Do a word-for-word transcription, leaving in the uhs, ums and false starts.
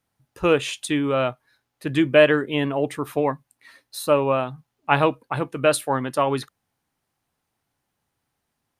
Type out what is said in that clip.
push to uh, to do better in Ultra four. So uh, I hope I hope the best for him. It's always